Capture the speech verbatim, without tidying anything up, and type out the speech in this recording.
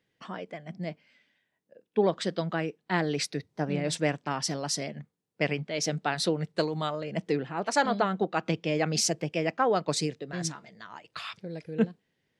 haiten. Että ne tulokset on kai ällistyttäviä, mm. jos vertaa sellaiseen perinteisempään suunnittelumalliin, että ylhäältä sanotaan, mm. kuka tekee ja missä tekee ja kauanko siirtymään mm. saa mennä aikaa. Kyllä, kyllä.